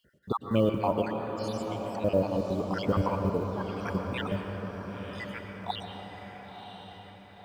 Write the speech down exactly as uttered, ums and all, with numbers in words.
don't know about like uh, I don't know.